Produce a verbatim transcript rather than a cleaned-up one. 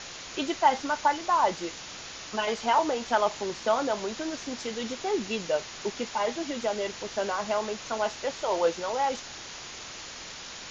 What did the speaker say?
e de péssima qualidade. Mas realmente ela funciona muito no sentido de ter vida. O que faz o Rio de Janeiro funcionar realmente são as pessoas, não é as